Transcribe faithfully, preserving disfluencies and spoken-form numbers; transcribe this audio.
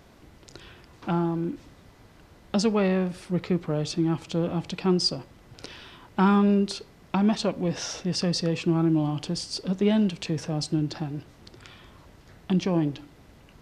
um, as a way of recuperating after, after cancer. And I met up with the Association of Animal Artists at the end of two thousand ten and joined.